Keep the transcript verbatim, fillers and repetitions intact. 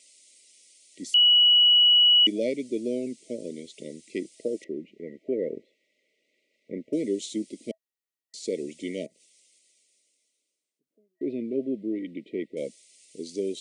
He lighted the lone colonist on Cape Partridge in quarrels, and pointers suit the class, setters do not. It is a noble breed to take up, as those